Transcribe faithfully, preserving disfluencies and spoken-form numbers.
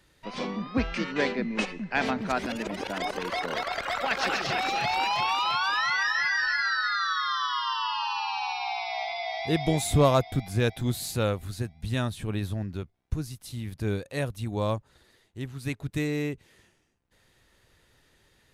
For some wicked reggae music, I'm on Carlton Livingston say so. Watch it! Et bonsoir à toutes et à tous, vous êtes bien sur les ondes positives de R D W A et vous écoutez